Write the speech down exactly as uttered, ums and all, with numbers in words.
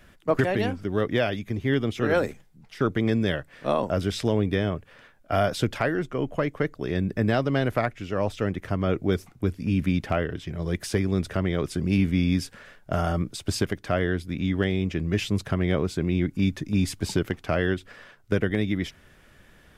Oh, gripping the road. Yeah, you can hear them sort really? of chirping in there oh. as they're slowing down. Uh, so tires go quite quickly, and, and now the manufacturers are all starting to come out with, with E V tires. You know, like Salen's coming out with some E Vs, um, specific tires, the E-Range, and Michelin's coming out with some E, e, e specific tires that are going to give you